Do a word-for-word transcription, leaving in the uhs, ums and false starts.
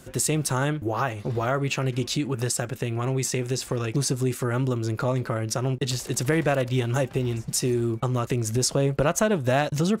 At the same time, why? Why are we trying to get cute with this type of thing? Why don't we save this for like exclusively for emblems and calling cards? I don't, it just, it's a very bad idea in my opinion to unlock things this way. But outside of that, those are